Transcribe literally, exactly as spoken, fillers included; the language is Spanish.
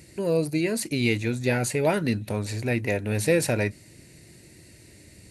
uno o dos días y ellos ya se van. Entonces la idea no es esa. La